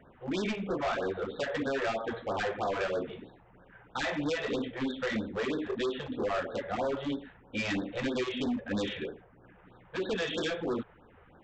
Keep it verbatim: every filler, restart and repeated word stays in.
leading providers of secondary optics for high-powered L E Ds. I'm here to introduce Frame's latest addition to our technology and innovation initiative. This initiative was